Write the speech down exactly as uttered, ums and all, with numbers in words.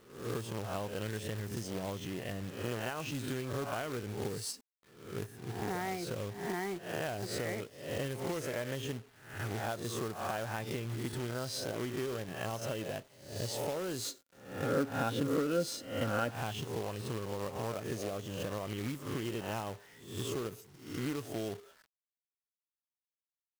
personal health and understand her physiology, and you know, now she's doing her biorhythm course with, with nice, so nice. yeah so and of course, like I mentioned, we have this sort of biohacking between us that we do, and, and I'll tell you that as far as her passion for this and my passion for wanting to learn more, more about physiology in general, I mean, we've created now this sort of beautiful